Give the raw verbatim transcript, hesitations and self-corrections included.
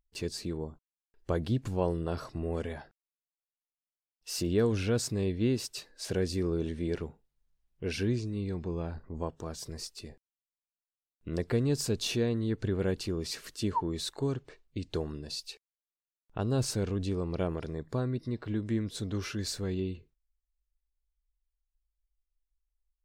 отец его, погиб в волнах моря. Сия ужасная весть сразила Эльвиру. Жизнь ее была в опасности. Наконец отчаяние превратилось в тихую скорбь и томность. Она соорудила мраморный памятник любимцу души своей.